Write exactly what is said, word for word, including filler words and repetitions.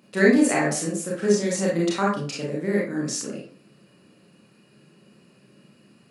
During his absence, the prisoners had been talking together very earnestly.